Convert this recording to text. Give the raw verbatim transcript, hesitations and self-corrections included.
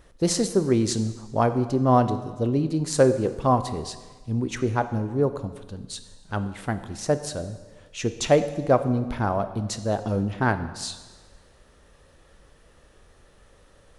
This is the reason why we demanded that the leading Soviet parties, in which we had no real confidence, and we frankly said so, should take the governing power into their own hands.